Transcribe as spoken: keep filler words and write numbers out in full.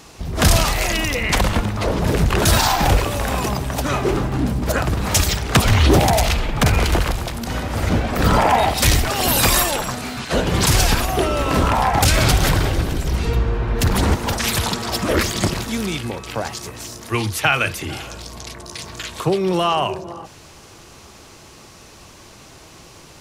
You need more practice. Brutality. Kung Lao.